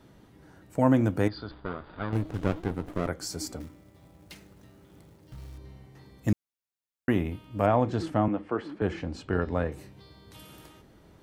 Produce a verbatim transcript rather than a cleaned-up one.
forming the basis for a highly productive aquatic system. In nineteen oh three, biologists found the first fish in Spirit Lake.